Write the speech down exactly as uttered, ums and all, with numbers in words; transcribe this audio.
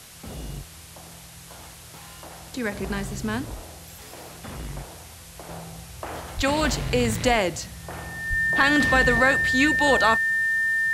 Do you recognise this man? George is dead, hanged by the rope you bought after